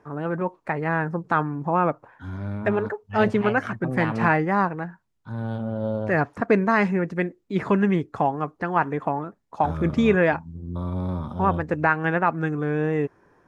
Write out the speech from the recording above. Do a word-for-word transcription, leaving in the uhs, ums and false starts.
อ๋อแล้วก็เป็นพวกไก่ย่างส้มตำเพราะว่าแบบอ่าแต่มันก็ใช่เอาจริงมันก็ใช่ใช่ต้มยขัดเป็นแฟรนไชส์ยากนะำเออแต่แบบถ้าเป็นได้คือมันจะเป็นอีโคโนมิกของแบบจังหวัดหรือของขอเองพื้นที่เลยอ่ะอเออเพราะว่ามันจะดังในระดับหนึ่งเลย